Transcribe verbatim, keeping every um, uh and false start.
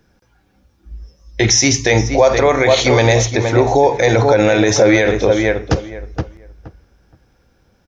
Existen cuatro regímenes de flujo en los canales abiertos.